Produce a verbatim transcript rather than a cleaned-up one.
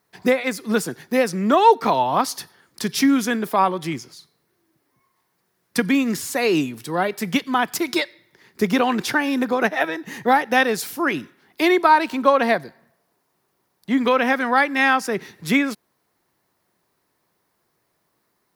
There is, listen, there's no cost to choosing to follow Jesus, to being saved, right? To get my ticket, to get on the train to go to heaven, right? That is free. Anybody can go to heaven. You can go to heaven right now, say, Jesus,